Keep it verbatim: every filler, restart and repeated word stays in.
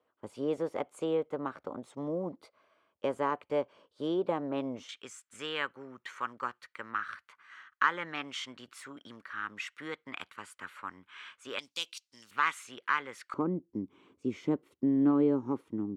Was Jesus erzählte, machte uns Mut. Er sagte, jeder Mensch ist sehr gut von Gott gemacht. Alle Menschen, die zu ihm kamen, spürten etwas davon. Sie entdeckten, was sie alles konnten. Sie schöpften neue Hoffnung.